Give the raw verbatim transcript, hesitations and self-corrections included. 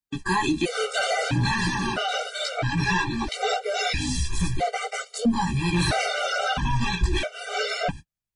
이게